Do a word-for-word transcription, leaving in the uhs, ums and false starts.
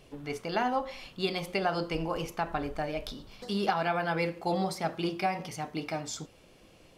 de este lado y en este lado tengo esta paleta de aquí. Y ahora van a ver cómo se aplican, que se aplican súper